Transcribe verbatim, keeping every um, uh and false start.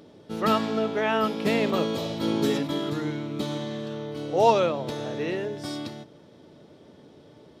From the ground came a bubbling crude oil, that is.